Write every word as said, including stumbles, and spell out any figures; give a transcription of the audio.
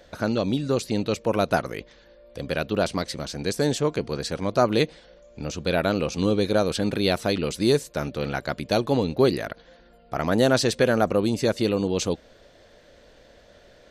bajando a mil doscientos por la tarde. Temperaturas máximas en descenso, que puede ser notable, no superarán los nueve grados en Riaza y los diez, tanto en la capital como en Cuéllar. Para mañana se espera en la provincia cielo nuboso